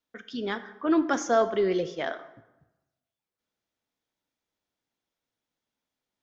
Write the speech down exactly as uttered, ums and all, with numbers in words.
neoyorquina con un pasado privilegiado.